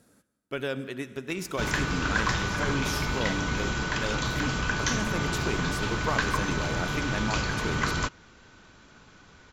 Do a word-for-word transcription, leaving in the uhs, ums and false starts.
But um, it, but these guys didn't. They were very strong. They, they, I don't know if they were twins. They were brothers anyway. I think they might be twins.